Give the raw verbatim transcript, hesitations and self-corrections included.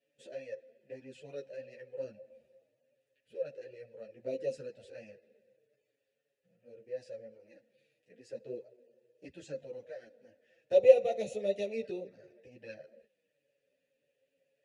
ayat dari surat Ali Imran. Surat Ali Imran dibaca seratus ayat. Luar biasa memang ya. Jadi satu itu satu rakaat. Nah, tapi apakah semacam itu? Nah, tidak.